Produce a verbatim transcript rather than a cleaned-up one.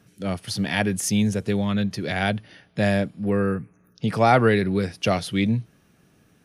uh, for some added scenes that they wanted to add that were, he collaborated with Joss Whedon